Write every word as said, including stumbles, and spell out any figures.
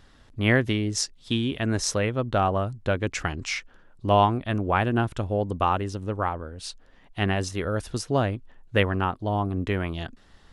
Near these, he and the slave Abdallah dug a trench, long and wide enough to hold the bodies of the robbers, and as the earth was light, they were not long in doing it.